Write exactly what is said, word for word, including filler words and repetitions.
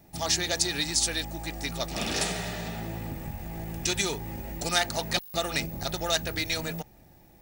ফাঁস হয়ে গেছে রেজিস্ট্রারের কুকীর্তির কথা। যদিও কোনো এক অজ্ঞাত কারণে এত বড় একটা বেনিয়মের